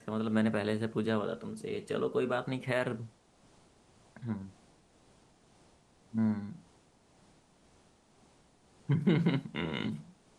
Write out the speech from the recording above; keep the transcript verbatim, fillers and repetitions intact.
तो मतलब मैंने पहले से पूछा हुआ था तुमसे, चलो कोई बात नहीं, खैर। हम्म। हम्म।